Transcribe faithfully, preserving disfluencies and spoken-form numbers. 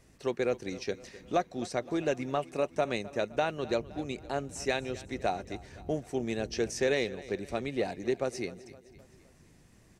operatrice. L'accusa è quella di maltrattamenti a danno di alcuni anziani ospitati, un fulmine a ciel sereno per i familiari dei pazienti.